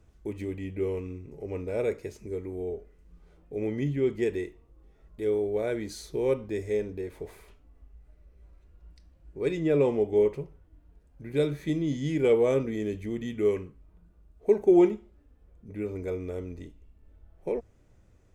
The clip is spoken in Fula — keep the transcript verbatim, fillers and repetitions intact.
o jooɗi ɗon omo ndaara kesngal o omo miijo geɗe ɗe o waawi soodde heen ɗe fof. waɗi ñalawma gooto dudal fini yi rawaandu ina jooɗi ɗon. holko woni? Dudal ngal namdi. Hol